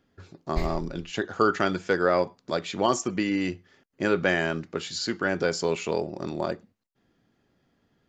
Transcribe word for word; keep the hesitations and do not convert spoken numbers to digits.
um, and tr- her trying to figure out, like, she wants to be in a band, but she's super antisocial and like